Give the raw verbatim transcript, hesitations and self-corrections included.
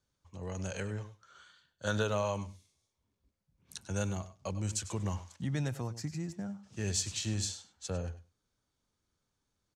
around that area. And then um, and then uh, I moved to Goodna. You've been there for like six years now? Yeah, six years. So